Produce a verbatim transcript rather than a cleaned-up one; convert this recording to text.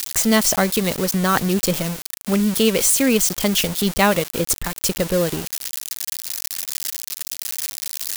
Snef's argument was not new to him. When he gave it serious attention, he doubted its practicability.